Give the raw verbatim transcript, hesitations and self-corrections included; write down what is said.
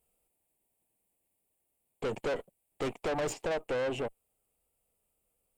Tem que ter, tem que ter uma estratégia.